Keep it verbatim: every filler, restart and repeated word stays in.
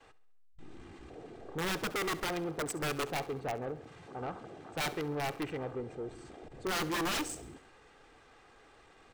Ngayon, patuloy po ang inyong pagsubaybay sa ating channel, ano? Sa ating uh, fishing adventures. So, our viewers,